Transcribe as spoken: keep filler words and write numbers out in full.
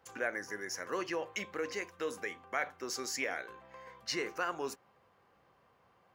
planes de desarrollo y proyectos de impacto social. Llevamos